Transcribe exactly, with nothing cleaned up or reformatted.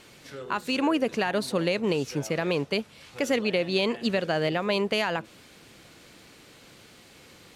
Afirmo y declaro solemne y sinceramente que serviré bien y verdaderamente a la